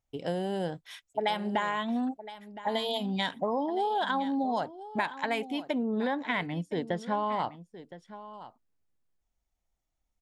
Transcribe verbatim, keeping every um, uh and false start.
เออสแลมดังอะไรอย่างเงี้ยโอ้เอาหมดแบบอะไรที่เป็นเรื่องอ่านหนังสือจะชอบ